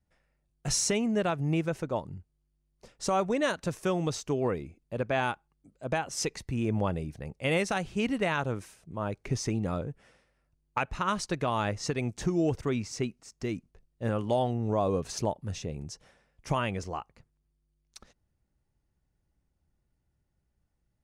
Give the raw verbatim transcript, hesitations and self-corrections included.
A scene that I've never forgotten. So I went out to film a story at about about six p.m. one evening, and as I headed out of my casino, I passed a guy sitting two or three seats deep in a long row of slot machines, trying his luck.